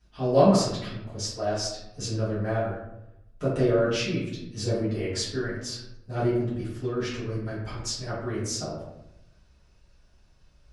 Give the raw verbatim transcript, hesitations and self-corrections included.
How long such conquests last is another matter, but they are achieved as everyday experience, not even to be flourished away by Potsnappery itself.